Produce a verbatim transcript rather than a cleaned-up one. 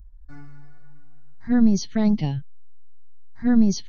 Hermes Franca. Hermes